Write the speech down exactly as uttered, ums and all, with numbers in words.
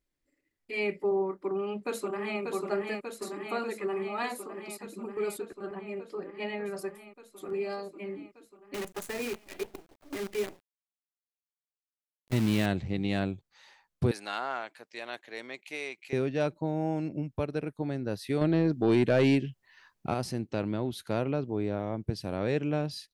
eh, por, por un personaje importante de su padre que la animó a eso. Entonces es muy curioso el tratamiento del género y la sexualidad en, en esta serie. Entiendo. Genial, genial. Pues nada, Katiana, créeme que quedo ya con un par de recomendaciones. Voy a ir a ir a sentarme a buscarlas, voy a empezar a verlas.